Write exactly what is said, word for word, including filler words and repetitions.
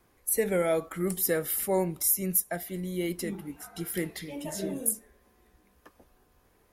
Several groups have formed since affiliated with different traditions.